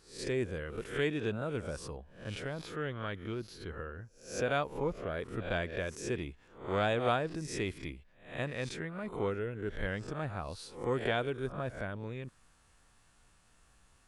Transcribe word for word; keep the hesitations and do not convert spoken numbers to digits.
stay there, but freighted another vessel, and transferring my goods to her, set out forthright for Baghdad city, where I arrived in safety, and entering my quarter and repairing to my house, foregathered with my family and